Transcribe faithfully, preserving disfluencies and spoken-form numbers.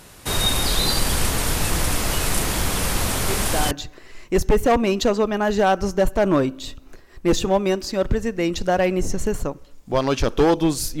Especialmente aos homenageados desta noite. Neste momento, o senhor presidente dará início à sessão. Boa noite a todos.